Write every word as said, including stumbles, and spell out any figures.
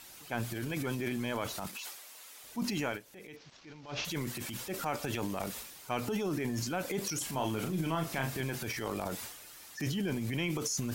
kentlerine gönderilmeye başlanmıştı. Bu ticarette Etrüsklerin başlıca müttefiki de Kartacalılardı. Kartacalı denizciler Etrüsk mallarını Yunan kentlerine taşıyorlardı. Sicilya'nın güneybatısında